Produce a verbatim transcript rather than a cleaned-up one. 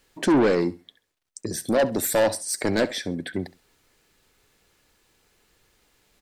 Two-way is not the fastest connection between